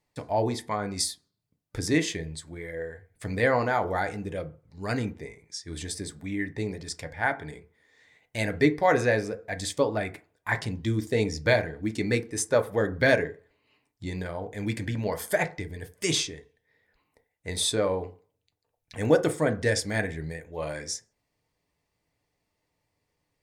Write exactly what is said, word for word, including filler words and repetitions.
to always find these positions where from there on out, where I ended up running things. It was just this weird thing that just kept happening. And a big part of that is I just felt like I can do things better. We can make this stuff work better, you know, and we can be more effective and efficient. And so, and what the front desk manager meant was,